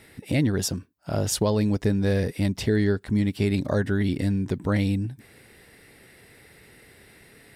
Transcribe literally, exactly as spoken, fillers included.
aneurysm, uh, swelling within the anterior communicating artery in the brain.